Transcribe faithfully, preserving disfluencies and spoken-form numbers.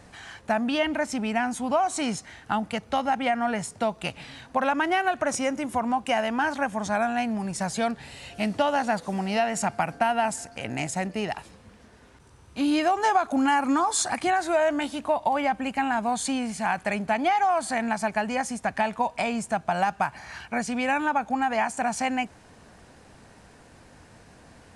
también recibirán su dosis, aunque todavía no les toque. Por la mañana, el presidente informó que además reforzarán la inmunización en todas las comunidades apartadas en esa entidad. ¿Y dónde vacunarnos? Aquí en la Ciudad de México hoy aplican la dosis a treintañeros en las alcaldías Iztacalco e Iztapalapa. Recibirán la vacuna de AstraZeneca.